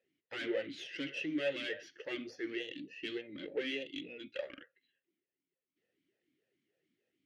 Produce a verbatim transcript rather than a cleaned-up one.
I was stretching my legs clumsily and feeling my way in the dark.